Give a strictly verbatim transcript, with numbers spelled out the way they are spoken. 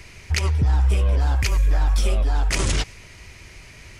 Pick it up, pick it up, pick it up, pick it up.